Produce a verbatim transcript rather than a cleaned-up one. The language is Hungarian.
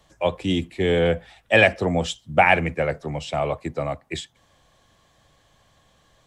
akik elektromos, bármit elektromossá alakítanak, és